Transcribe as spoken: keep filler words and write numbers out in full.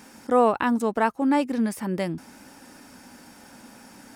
र' आं जब्राखौ नायग्रोनो सानदों.